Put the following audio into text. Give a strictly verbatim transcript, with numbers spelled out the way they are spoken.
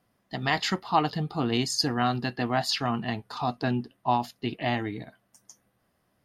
The Metropolitan Police surrounded the restaurant and cordoned off the area.